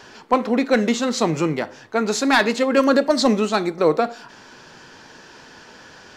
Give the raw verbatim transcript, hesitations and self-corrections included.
पण थोडी कंडिशन समजून घ्या, कारण जसं मी आधीच्या व्हिडिओमध्ये पण समजून सांगितलं होतं,